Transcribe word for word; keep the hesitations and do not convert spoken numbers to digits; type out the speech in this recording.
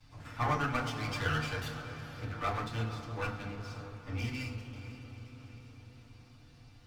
However much we cherish it, in relatives, orphans, the needy,